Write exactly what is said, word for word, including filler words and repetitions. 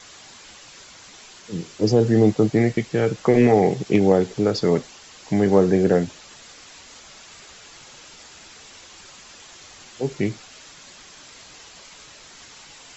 O sea, el pimentón tiene que quedar como igual que la cebolla, como igual de grande. Ok.